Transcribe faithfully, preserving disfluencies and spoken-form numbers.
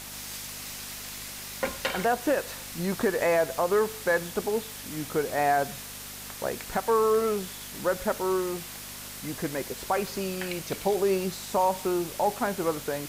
And that's it. You could add other vegetables. You could add like peppers, red peppers. You could make it spicy, chipotle sauces, all kinds of other things.